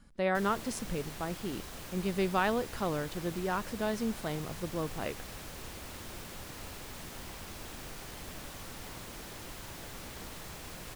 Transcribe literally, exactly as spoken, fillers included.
They are not dissipated by heat and give a violet color to the deoxidizing flame of the blowpipe.